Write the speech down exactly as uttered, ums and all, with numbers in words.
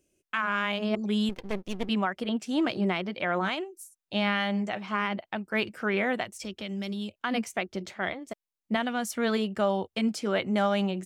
I lead the B two B marketing team at United Airlines, and I've had a great career that's taken many unexpected turns. None of us really go into it knowing